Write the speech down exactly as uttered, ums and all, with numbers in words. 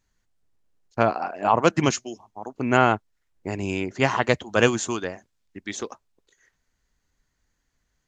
فالعربيات دي مشبوهه، معروف انها يعني فيها حاجات وبلاوي سودة يعني اللي بيسوقها.